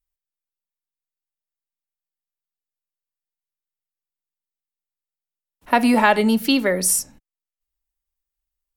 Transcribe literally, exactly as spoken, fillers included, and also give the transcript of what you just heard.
Have you had any fevers?